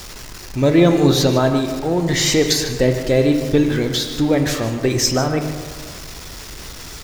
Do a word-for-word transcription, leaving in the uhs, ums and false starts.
Mariam-uz-Zamani owned ships that carried pilgrims to and from the Islamic